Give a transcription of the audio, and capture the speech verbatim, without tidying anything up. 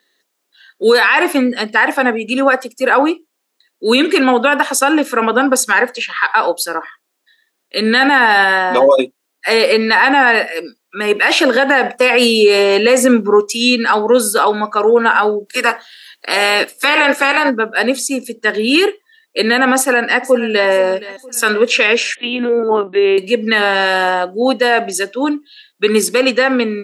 وعارف ان انت عارف انا بيجي لي وقت كتير قوي، ويمكن الموضوع ده حصل لي في رمضان بس ما عرفتش احققه بصراحه، ان انا هو ايه ان انا ما يبقاش الغداء بتاعي لازم بروتين او رز او مكرونه او كده. فعلا فعلا ببقى نفسي في التغيير، ان انا مثلا اكل ساندوتش عيش فينو بجبنه جوده بزيتون. بالنسبه لي ده من